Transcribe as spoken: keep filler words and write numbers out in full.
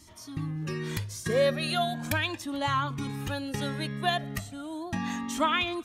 Stereo crying too loud, good friends of regret too. Trying